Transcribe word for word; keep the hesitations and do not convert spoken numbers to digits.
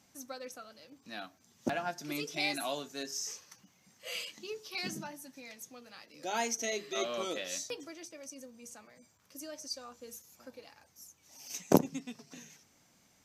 his brother selling him. No. I don't have to maintain all of this. He cares about his appearance more than I do. Guys take big oh, okay. poops. I think Bridger's favorite season would be summer, because he likes to show off his crooked abs.